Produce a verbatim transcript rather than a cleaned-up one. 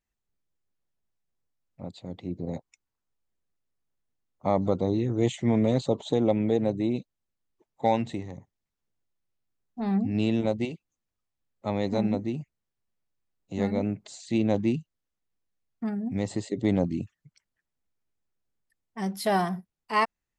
अच्छा ठीक है। आप बताइए, विश्व में सबसे लंबी नदी कौन सी है? हम्म। नील नदी, अमेजन हम्म। नदी, हम्म। यगंसी नदी, हम्म। मिसिसिपी नदी। अच्छा।